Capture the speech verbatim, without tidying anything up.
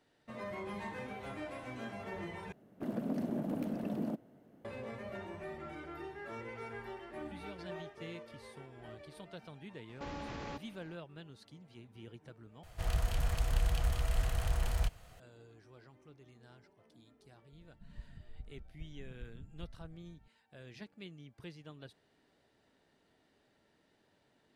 Plusieurs invités qui sont, euh, qui sont attendus d'ailleurs. Vive à l'heure Manoskin, véritablement. Euh, je vois Jean-Claude Héléna, je crois, qui, qui arrive. Et puis euh, notre ami euh, Jacques Mény, président de la